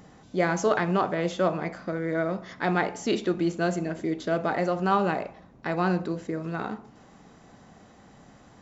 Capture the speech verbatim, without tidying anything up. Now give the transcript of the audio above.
ya so I'm not very sure of my career I might switch to business in the future but as of now like I want to do film lah